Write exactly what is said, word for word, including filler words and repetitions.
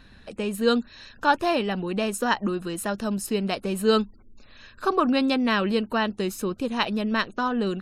Đại Tây Dương có thể là mối đe dọa đối với giao thông xuyên Đại Tây Dương. Không một nguyên nhân nào liên quan tới số thiệt hại nhân mạng to lớn